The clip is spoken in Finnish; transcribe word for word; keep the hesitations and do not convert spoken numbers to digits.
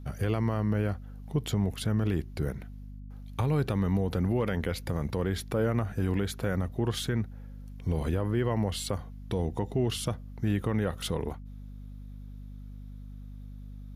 elämäämme ja kutsumuksemme liittyen. Aloitamme muuten vuoden kestävän todistajana ja julistajana kurssin Lohjan Vivamossa toukokuussa viikon jaksolla.